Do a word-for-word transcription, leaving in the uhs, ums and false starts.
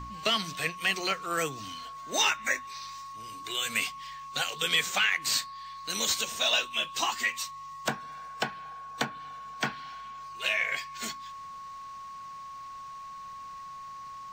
bump in the middle of the room. What? But... Oh, blimey, that'll be me fags. They must have fell out my pocket. There.